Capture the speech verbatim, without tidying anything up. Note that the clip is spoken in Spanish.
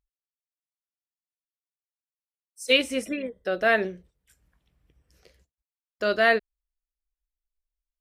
Sí, sí, sí, total, total.